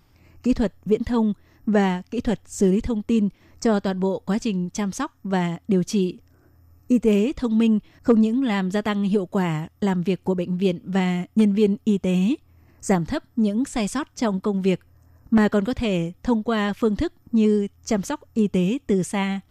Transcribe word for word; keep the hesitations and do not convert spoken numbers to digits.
kỹ thuật viễn thông và kỹ thuật xử lý thông tin cho toàn bộ quá trình chăm sóc và điều trị. Y tế thông minh không những làm gia tăng hiệu quả làm việc của bệnh viện và nhân viên y tế, giảm thấp những sai sót trong công việc, mà còn có thể thông qua phương thức như chăm sóc y tế từ xa,